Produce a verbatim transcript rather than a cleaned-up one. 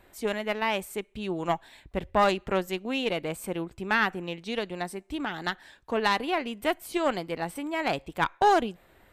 della S P uno, per poi proseguire ed essere ultimati nel giro di una settimana con la realizzazione della segnaletica orizzontale